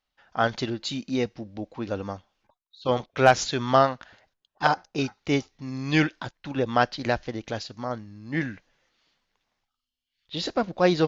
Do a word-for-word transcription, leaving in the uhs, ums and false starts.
Ancelotti y est pour beaucoup également. Son classement a été nul à tous les matchs. Il a fait des classements nuls. Je ne sais pas pourquoi ils ont